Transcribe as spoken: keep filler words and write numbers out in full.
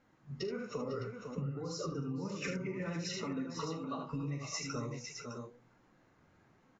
Therefore, most of the moisture derives from the Gulf of Mexico.